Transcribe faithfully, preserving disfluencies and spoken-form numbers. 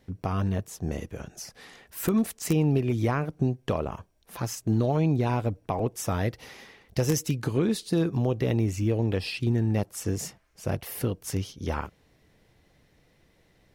Bahnnetz Melbournes. fünfzehn Milliarden Dollar, fast neun Jahre Bauzeit. Das ist die größte Modernisierung des Schienennetzes seit vierzig Jahren.